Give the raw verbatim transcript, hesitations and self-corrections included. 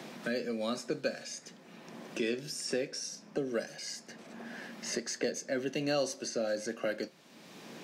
Right? It wants the best. Give six the rest. Six gets everything else besides the Kragithor.